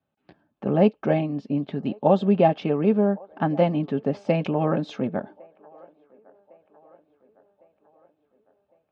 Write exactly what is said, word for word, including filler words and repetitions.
The lake drains into the Oswegatchie River and then into the Saint Lawrence River.